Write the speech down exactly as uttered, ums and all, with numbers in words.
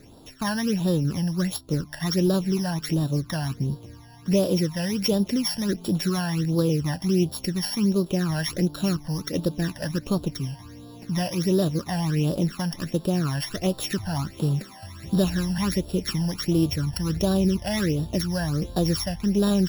Family home in Westbrook has a lovely light-level garden. There is a very gently sloped driveway that leads to the single garage and carport at the back of the property. There is a level area in front of the garage for extra parking. The home has a kitchen which leads onto a dining area as well as a second lounge